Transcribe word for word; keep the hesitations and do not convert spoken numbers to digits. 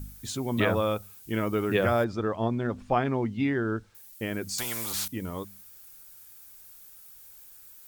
Suamela, yeah. you know, they're, they're yeah. guys that are on their final year, and it seems, you know,